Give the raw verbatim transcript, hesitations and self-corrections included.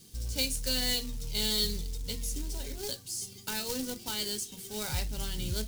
Tastes good, and it smooths out your lips. I always apply this before I put on any lip